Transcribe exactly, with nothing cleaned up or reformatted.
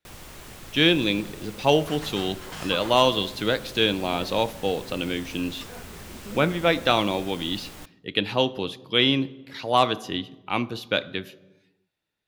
Journaling is a powerful tool and it allows us to externalise our thoughts and emotions. When we write down our worries, it can help us gain clarity and perspective.